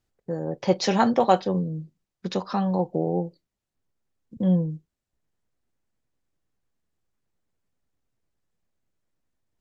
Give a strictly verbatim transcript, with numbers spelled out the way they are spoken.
그 대출 한도가 좀 부족한 거고, 음,